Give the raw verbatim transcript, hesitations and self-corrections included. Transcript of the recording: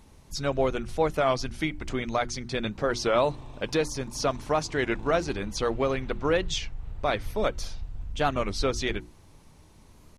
It's no more than four thousand feet between Lexington and Purcell, a distance some frustrated residents are willing to bridge by foot. John Mote, Associated